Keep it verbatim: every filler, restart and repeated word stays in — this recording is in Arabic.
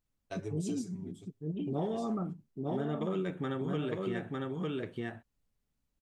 لا دي مسلسل ما هو مسلسل ما ما ما انا بقول لك ما انا ما انا بقول لك بقول لك يعني. ما انا بقول لك يعني